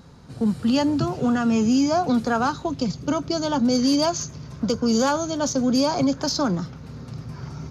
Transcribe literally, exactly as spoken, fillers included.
cumpliendo una medida, un trabajo que es propio de las medidas de cuidado de la seguridad en esta zona.